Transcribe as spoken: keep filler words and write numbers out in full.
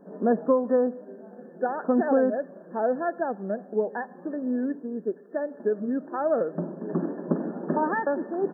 Miz Goldie, start conclude. telling us how her government will actually use these extensive new powers. I have to say